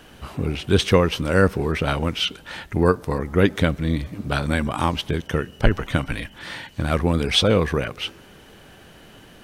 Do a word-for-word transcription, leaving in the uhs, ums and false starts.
was discharged from the Air Force, I went to work for a great company by the name of Olmsted Kirk Paper Company, and I was one of their sales reps.